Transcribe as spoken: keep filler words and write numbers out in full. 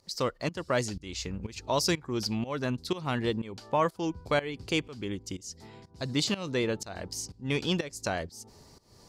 Store Enterprise Edition, which also includes more than two hundred new powerful query capabilities, additional data types, new index types,